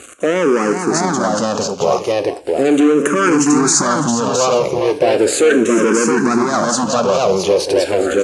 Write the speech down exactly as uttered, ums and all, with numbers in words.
All life is a gigantic blank. And you encourage yourself and your brother by the certainty that everybody else is just as hungry.